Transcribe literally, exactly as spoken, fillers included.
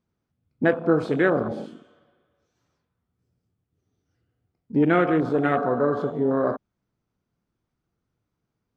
not perseverance. Do you notice that now for those of you who are